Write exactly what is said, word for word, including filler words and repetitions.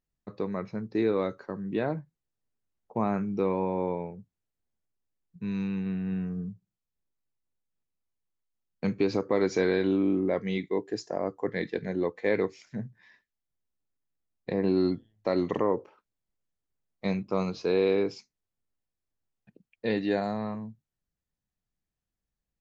a tomar sentido, a cambiar, cuando mm, empieza a aparecer el amigo que estaba con ella en el loquero, el tal Rob. Entonces, ella